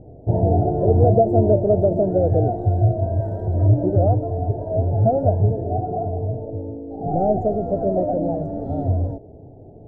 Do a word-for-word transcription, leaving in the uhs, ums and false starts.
पूरा दर्शन जा पूरा दर्शन जगह चलो ठीक है चलो ना लाल सब फोटो लेकर आए।